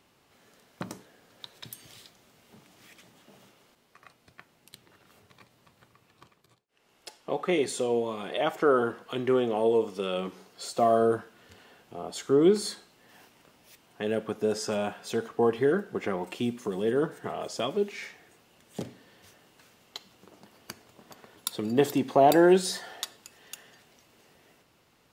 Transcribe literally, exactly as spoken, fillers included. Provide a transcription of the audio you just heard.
Okay, so uh, after undoing all of the star uh, screws, I end up with this uh, circuit board here, which I will keep for later uh, salvage. Some nifty platters.